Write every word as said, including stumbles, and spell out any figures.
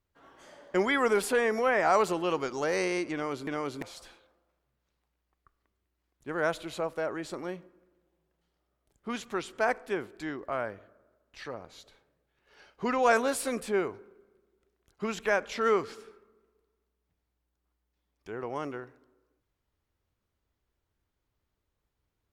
And we were the same way. I was a little bit late, you know, it was, you know, it was next. You ever asked yourself that recently? Whose perspective do I trust? Who do I listen to? Who's got truth? Dare to wonder.